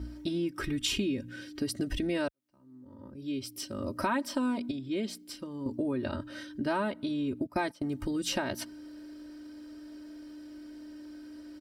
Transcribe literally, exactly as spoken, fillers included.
и ключи. То есть, например, есть Катя и есть Оля, да, и у Кати не получается.